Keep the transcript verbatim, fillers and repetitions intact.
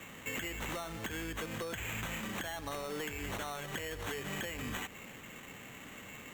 Kids run through the bush, families are everything.